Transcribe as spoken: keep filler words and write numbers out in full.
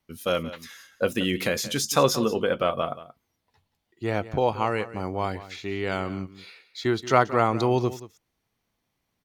of, um, of the U K. So just tell us a little bit about that. Yeah, poor Harriet, my wife. She um, she was dragged around all the